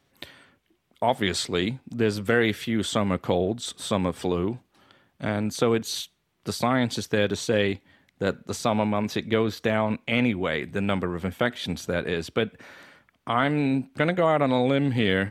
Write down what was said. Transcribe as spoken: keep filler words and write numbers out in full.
obviously, there's very few summer colds, summer flu, and so it's the science is there to say that the summer months, it goes down anyway, the number of infections that is. But I'm going to go out on a limb here